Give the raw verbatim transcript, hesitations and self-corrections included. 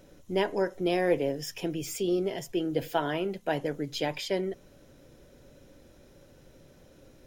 Network narratives can be seen as being defined by the rejection